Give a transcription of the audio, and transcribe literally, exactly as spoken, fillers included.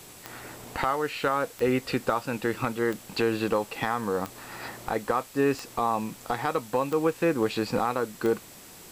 PowerShot A two thousand three hundred digital camera. I got this, um, I had a bundle with it, which is not a good